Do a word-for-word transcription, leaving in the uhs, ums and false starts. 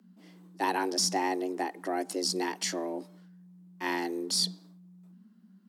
that understanding that growth is natural and